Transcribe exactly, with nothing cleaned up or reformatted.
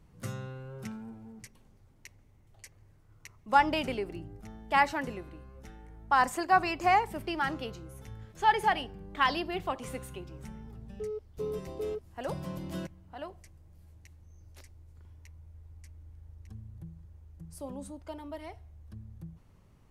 One day delivery, cash on delivery. Parcel का wait है इक्यावन केजीज, सॉरी सॉरी खाली वेट छियालीस KGs. Hello hello, Sonu Sood का नंबर है?